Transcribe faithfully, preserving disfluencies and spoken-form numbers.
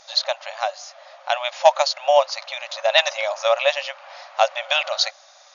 this country has. And we've focused more on security than anything else. Our relationship has been built on security.